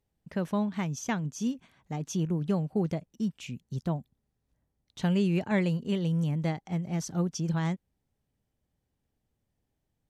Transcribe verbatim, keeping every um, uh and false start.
克风和相机来记录用户的一举一动。成立于二零一零年的 N S O 集团